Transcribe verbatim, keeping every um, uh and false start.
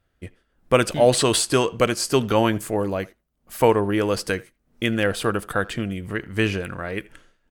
but it's mm. also still, but it's still going for like photorealistic in their sort of cartoony v- vision, right?